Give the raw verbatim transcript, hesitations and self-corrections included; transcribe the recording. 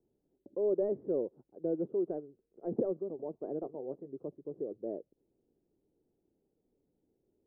Oh, that show. The the show which I'm, I said I was going to watch, but I ended up not watching because people said it was bad.